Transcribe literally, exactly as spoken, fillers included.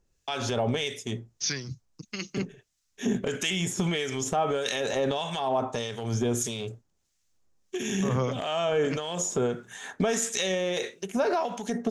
geralmente. Sim. Tem isso mesmo, sabe? É, é normal até, vamos dizer assim. Uhum. Ai, nossa. Mas é que legal, porque